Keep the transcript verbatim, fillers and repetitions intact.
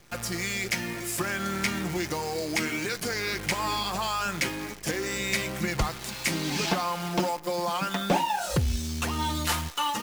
Friend, we go, will you take my hand? Take me back to the Jam Rock land.